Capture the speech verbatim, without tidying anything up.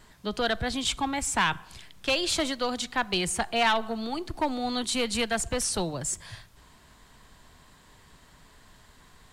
Doutora, para a gente começar, queixa de dor de cabeça é algo muito comum no dia a dia das pessoas.